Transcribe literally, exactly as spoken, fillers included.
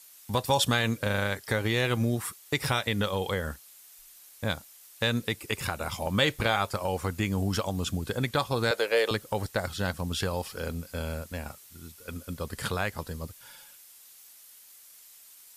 wat was mijn uh, carrière move? Ik ga in de O R. Ja. En ik, ik ga daar gewoon mee praten over dingen, hoe ze anders moeten. En ik dacht altijd redelijk overtuigd te zijn van mezelf. En, uh, nou ja, en, en dat ik gelijk had in wat.